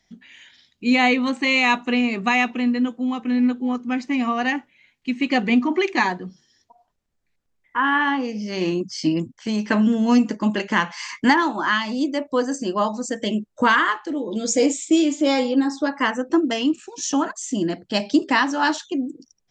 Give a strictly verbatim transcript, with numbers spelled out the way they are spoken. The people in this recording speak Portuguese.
E aí você aprende, vai aprendendo com um, aprendendo com o outro, mas tem hora que fica bem complicado. Ai, gente, fica muito complicado. Não, aí depois, assim, igual você tem quatro, não sei se, se aí na sua casa também funciona assim, né? Porque aqui em casa eu acho que